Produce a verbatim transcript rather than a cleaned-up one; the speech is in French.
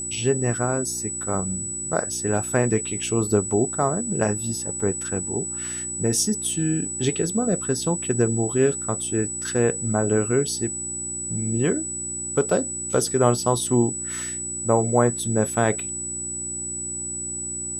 général, c'est comme, ben, c'est la fin de quelque chose de beau quand même. La vie, ça peut être très beau. Mais si tu, j'ai quasiment l'impression que de mourir quand tu es très malheureux, c'est mieux, peut-être, parce que dans le sens où, ben, au moins tu mets fin à